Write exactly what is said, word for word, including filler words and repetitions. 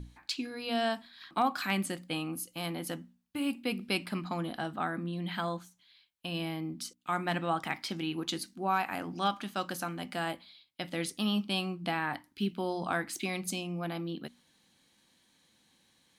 bacteria, all kinds of things, and is a big, big, big component of our immune health and our metabolic activity, which is why I love to focus on the gut. If there's anything that people are experiencing when I meet with